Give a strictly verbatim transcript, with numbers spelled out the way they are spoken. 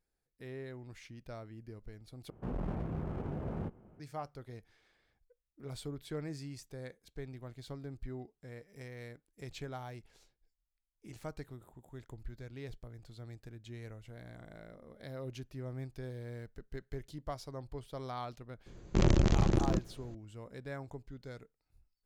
e un'uscita video, penso. Insomma, di fatto che la soluzione esiste, spendi qualche soldo in più e, e, e ce l'hai. Il fatto è che quel computer lì è spaventosamente leggero, cioè è oggettivamente per, per, per chi passa da un posto all'altro per, ha, ha il suo uso, ed è un computer